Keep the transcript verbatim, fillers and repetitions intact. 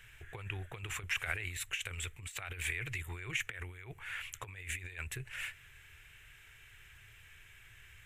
quando, quando foi buscar. É isso que estamos a começar a ver, digo eu, espero eu, como é evidente.